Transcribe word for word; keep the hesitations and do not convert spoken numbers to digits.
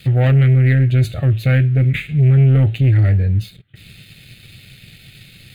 war memorial just outside the Munlo Quay Highlands.